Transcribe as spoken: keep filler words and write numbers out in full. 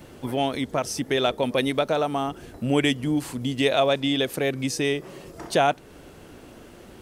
Vont y participer la compagnie Bakalama, Modé Diouf, D J Awadi, les frères Guissé, Tchad.